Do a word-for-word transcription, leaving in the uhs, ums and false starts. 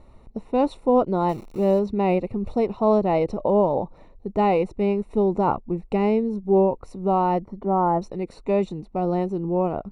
The first fortnight was made a complete holiday to all, the days being filled up with games, walks, rides, drives, and excursions by land and water.